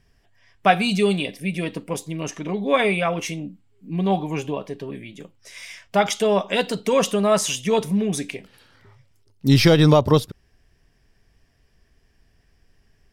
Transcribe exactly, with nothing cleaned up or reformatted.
По видео нет. Видео это просто немножко другое. Я очень многого жду от этого видео. Так что это то, что нас ждет в музыке. Еще один вопрос.